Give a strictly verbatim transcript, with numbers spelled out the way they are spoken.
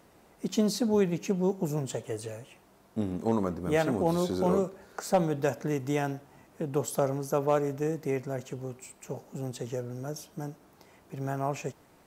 İkincisi bu idi ki, bu uzun çəkəcək. Hı, onu mən deməmişim. Yəni, onu, onu qısa müddətli deyən dostlarımız da var idi. Deyirdilər ki, bu çox uzun çəkə bilməz. Mən bir mənalı şəkildə